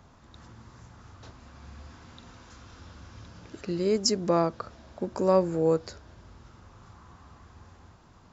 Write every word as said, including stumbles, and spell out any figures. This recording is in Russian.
леди баг кукловод